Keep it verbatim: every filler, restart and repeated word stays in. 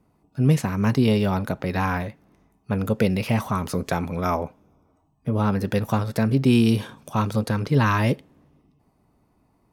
มันไม่สามารถที่จะย้อนกลับไปได้มันก็เป็นได้แค่ความทรงจำของเราไม่ว่ามันจะเป็นความทรงจำที่ดีความทรงจำที่ร้าย